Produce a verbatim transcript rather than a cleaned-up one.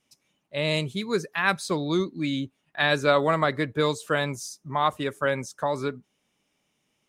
And he was absolutely, as uh, one of my good Bills friends, Mafia friends, calls it,